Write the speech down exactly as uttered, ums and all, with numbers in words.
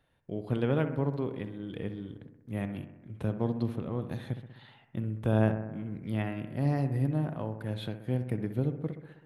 وخلي بالك برضو ال ال يعني انت برضو في الاول والاخر انت م- يعني قاعد هنا او كشغال كديفلوبر،